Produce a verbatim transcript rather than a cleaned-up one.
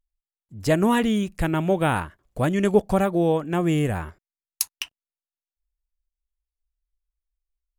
Januari kana Mugaa, kwanyu nĩ gũkoragwo na wĩra?